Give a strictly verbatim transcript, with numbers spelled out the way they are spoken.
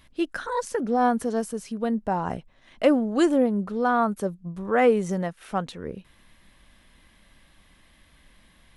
He cast a glance at us as he went by, a withering glance of brazen effrontery.